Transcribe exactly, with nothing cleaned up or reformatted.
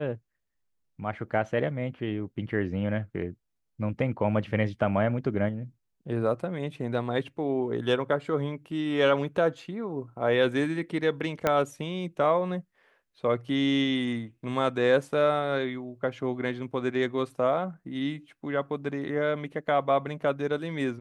machucar seriamente o pincherzinho, né? Porque não tem como, a diferença de tamanho é muito grande, né? Exatamente, ainda mais, tipo, ele era um cachorrinho que era muito ativo, aí às vezes ele queria brincar assim e tal, né? Só que numa dessa o cachorro grande não poderia gostar e, tipo, já poderia meio que acabar a brincadeira ali mesmo.